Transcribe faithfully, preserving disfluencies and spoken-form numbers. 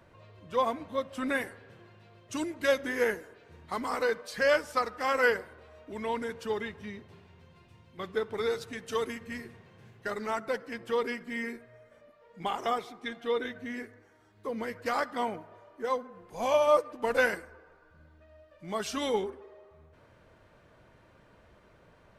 जो हमको चुने, चुन के दिए, हमारे छह सरकारें उन्होंने चोरी की। मध्य प्रदेश की चोरी की, कर्नाटक की चोरी की, महाराष्ट्र की चोरी की। तो मैं क्या कहूं, ये बहुत बड़े मशहूर